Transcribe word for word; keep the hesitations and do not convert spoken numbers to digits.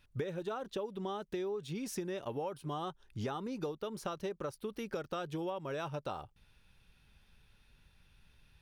બે હજાર ચૌદમાં તેઓ ઝી સિને એવોર્ડ્સમાં યામી ગૌતમ સાથે પ્રસ્તુતિ કરતા જોવા મળ્યા હતા.